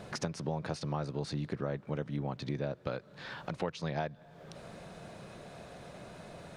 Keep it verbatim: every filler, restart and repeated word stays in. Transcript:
extensible and customizable, so you could write whatever you want to do that. But unfortunately, I'd